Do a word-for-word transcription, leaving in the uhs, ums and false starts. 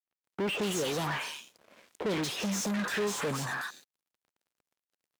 如此野外，这里相当舒服呢。